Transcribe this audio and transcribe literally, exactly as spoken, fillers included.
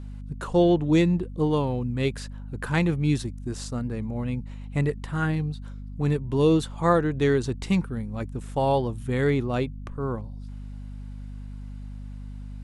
The cold wind alone makes a kind of music this Sunday morning, and at times when it blows harder there is a tinkering like the fall of very light pearls.